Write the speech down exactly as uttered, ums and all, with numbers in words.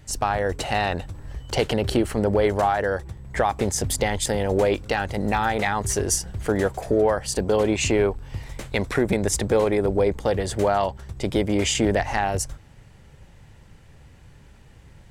Spire ten, taking a cue from the Wave Rider, dropping substantially in a weight down to nine ounces for your core stability shoe, improving the stability of the weight plate as well to give you a shoe that has